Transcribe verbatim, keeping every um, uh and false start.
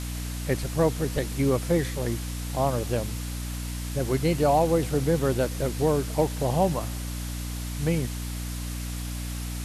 it's appropriate that you officially honor them. That we need to always remember that the word Oklahoma means